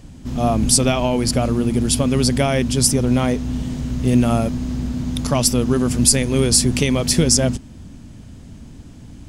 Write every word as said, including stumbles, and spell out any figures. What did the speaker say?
Um, so that always got a really good response. There was a guy just the other night in uh, across the river from Saint Louis who came up to us after